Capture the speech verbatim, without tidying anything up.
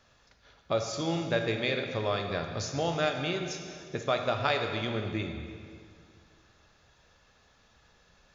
Assume that they made it for lying down. A small mat means it's like the height of a human being.